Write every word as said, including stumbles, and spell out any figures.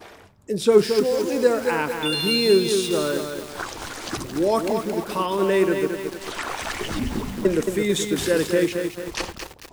And so shortly thereafter, he is uh, walking through the colonnade of the, in the feast of dedication.